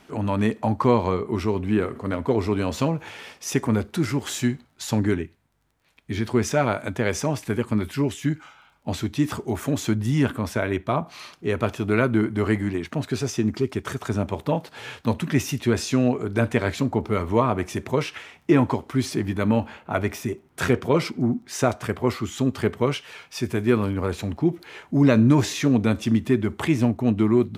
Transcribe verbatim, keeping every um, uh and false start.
on en est encore euh, aujourd'hui, euh, qu'on est encore aujourd'hui ensemble, c'est qu'on a toujours su s'engueuler. Et j'ai trouvé ça intéressant, c'est-à-dire qu'on a toujours su, en sous-titre, au fond, se dire quand ça allait pas, et à partir de là, de, de réguler. Je pense que ça, c'est une clé qui est très, très importante dans toutes les situations d'interaction qu'on peut avoir avec ses proches, et encore plus, évidemment, avec ses très proches, ou ça très proche, ou son très proche, c'est-à-dire dans une relation de couple, où la notion d'intimité, de prise en compte de l'autre